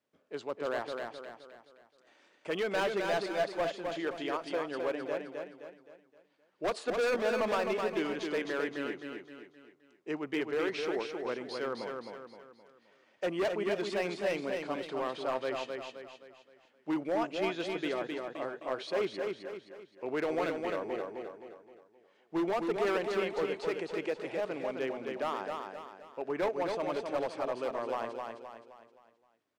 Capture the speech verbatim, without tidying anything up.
is what they're asking. Can you imagine asking that question to your fiancé on your wedding day? What's the bare minimum I need to do to stay married to you? It would be a very short wedding ceremony. And yet we do the same thing when it comes to our salvation. We want Jesus to be our, our, our Savior, but we don't want Him to be our Lord. We want the guarantee or the ticket to get to heaven one day when we die, but we don't want someone to tell us how to live our life.